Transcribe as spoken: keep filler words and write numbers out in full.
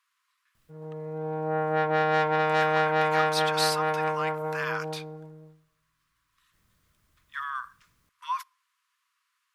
And when it becomes just something like that,